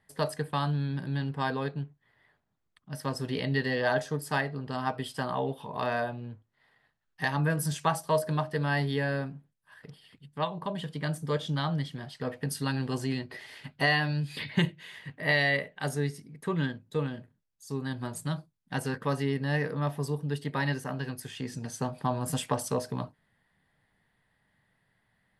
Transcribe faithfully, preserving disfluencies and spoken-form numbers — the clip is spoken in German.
Platz gefahren mit, mit ein paar Leuten. Das war so die Ende der Realschulzeit und da habe ich dann auch, ähm, äh, haben wir uns einen Spaß draus gemacht, immer hier. Ach, ich, ich- warum komme ich auf die ganzen deutschen Namen nicht mehr? Ich glaube, ich bin zu lange in Brasilien. Ähm, äh, also ich, Tunneln, Tunneln, so nennt man es, ne? Also quasi, ne, immer versuchen, durch die Beine des anderen zu schießen. Das haben wir uns einen Spaß draus gemacht.